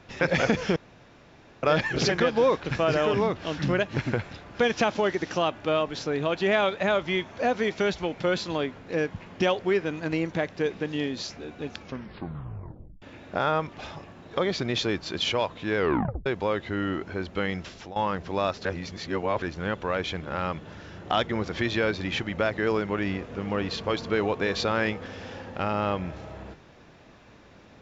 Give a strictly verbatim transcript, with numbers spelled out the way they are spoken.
It's a good look. The photo good look. On, on Twitter. Been a tough week at the club, uh, obviously. Hodgie, how, how have you, how have you first of all personally uh, dealt with and, and the impact of the news from? Um, I guess initially it's a shock. Yeah, a bloke who has been flying for the last eight years after he's in the operation, um, arguing with the physios that he should be back earlier than what he than what he's supposed to be, or what they're saying. Um,